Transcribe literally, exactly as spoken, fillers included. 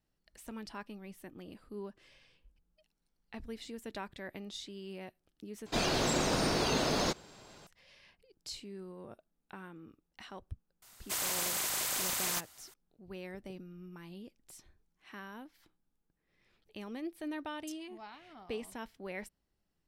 someone talking recently who, I believe she was a doctor, and she uses to um, help people look at where they might have ailments in their body. Wow. Based off where